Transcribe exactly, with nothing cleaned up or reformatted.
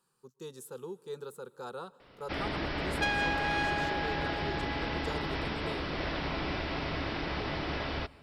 ಉತ್ತೇಜಿಸಲು ಕೇಂದ್ರ ಸರ್ಕಾರ ಪ್ರಧಾನಮಂತ್ರಿ ಸಂಶೋಧನಾ ಶಿಷ್ಯ ವೇತನ ಯೋಜನೆಯನ್ನು ಜಾರಿಗೆ ತಂದಿದೆ.